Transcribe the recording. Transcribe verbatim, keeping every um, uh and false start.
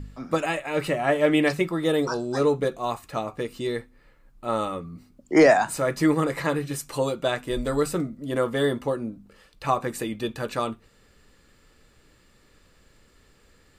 But I okay, I, I mean, I think we're getting a little bit off topic here. Um, yeah. So I do want to kind of just pull it back in. There were some, you know, very important topics that you did touch on.